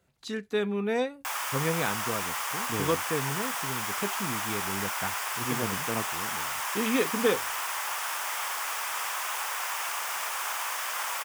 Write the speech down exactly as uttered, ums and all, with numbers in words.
질 때문에 경영이 안 좋아졌고 네. 그것 때문에 지금 이제 퇴출 위기에 몰렸다. 이렇게 떠났고요. 네. 이게 근데